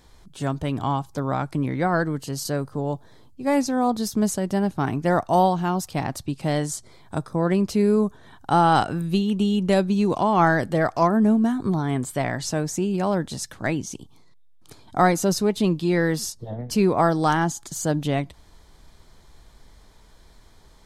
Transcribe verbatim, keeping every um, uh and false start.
jumping off the rock in your yard, which is so cool. You guys are all just misidentifying. They're all house cats because according to uh, V D W R, there are no mountain lions there. So see, y'all are just crazy. All right, so switching gears yeah. to our last subject.